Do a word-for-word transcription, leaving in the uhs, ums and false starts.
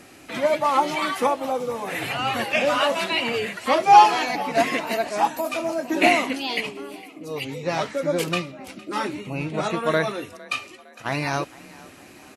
ये बाहर सब लग रहा है आपको तो लग रहा ओ हीरा नहीं नहीं वही बस पड़े खाए आओ